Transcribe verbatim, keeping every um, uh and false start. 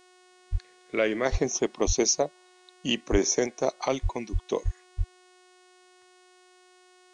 La imagen se procesa y presenta al conductor.